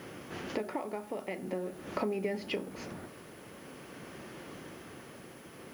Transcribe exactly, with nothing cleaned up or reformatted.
The crowd guffawed at the comedian's jokes.